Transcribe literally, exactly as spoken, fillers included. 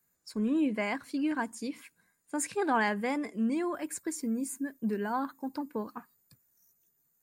Son univers figuratif s'inscrit dans la veine néo-expressionnisme de l'art contemporain.